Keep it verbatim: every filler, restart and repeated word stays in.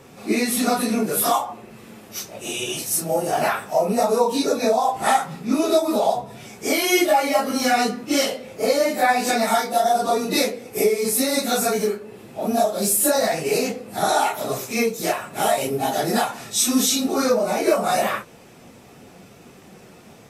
英字ができるんですか？いい質問やな。おみんなこれを聞いとけよ。言うとくぞ。ええ大学に入って、ええ会社に入ったからと言うて、ええ生活ができる。こんなこと一切ないで。ああ、この不景気や。なあ、円高でな、終身雇用もないよ、お前ら。